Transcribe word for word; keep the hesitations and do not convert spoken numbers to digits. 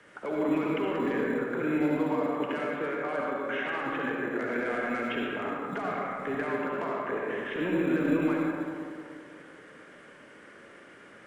următorul, când Moldova ar putea să aibă șansele pe care le are în acest an. Dar, pe de altă parte, să nu ne dăm numai